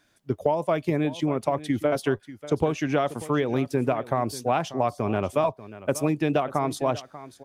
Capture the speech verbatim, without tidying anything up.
the qualified candidates qualified you want to talk to faster. Talk to faster. So post your job so for free at linkedin dot com slash locked on N F L. That's linkedin dot com slash